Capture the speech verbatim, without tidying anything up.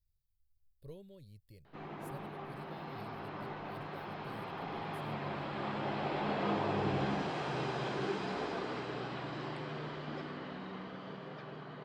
promo ethane செலவு குறைவான ஆய்வகத்தில் அரிதாக தயாரிக்கப்படும்